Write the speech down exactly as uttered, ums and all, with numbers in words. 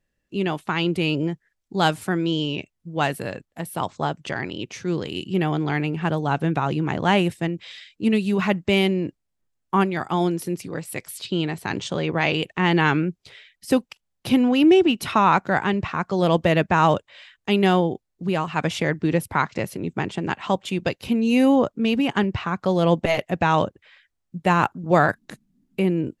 you know, finding love for me was a, a self-love journey, truly, you know, and learning how to love and value my life. And, you know, you had been on your own since you were sixteen, essentially. Right. And, um, so can we maybe talk or unpack a little bit about, I know we all have a shared Buddhist practice and you've mentioned that helped you, but can you maybe unpack a little bit about that work in